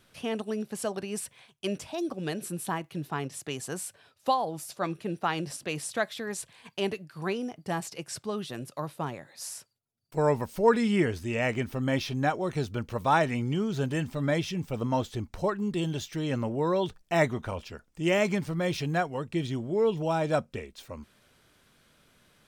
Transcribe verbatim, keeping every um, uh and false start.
handling facilities, entanglements inside confined spaces, falls from confined space structures, and grain dust explosions or fires. For over forty years, the Ag Information Network has been providing news and information for the most important industry in the world, agriculture. The Ag Information Network gives you worldwide updates from